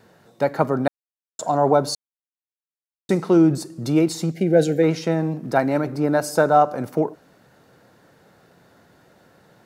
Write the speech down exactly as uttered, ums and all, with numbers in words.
that cover networks on our website. This includes D H C P reservation, dynamic D N S setup, and for